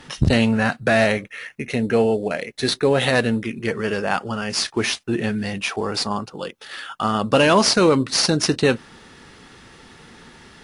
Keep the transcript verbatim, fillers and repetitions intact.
thing, that bag, it can go away. Just go ahead and get rid of that when I squish the image horizontally. Uh, but I also am sensitive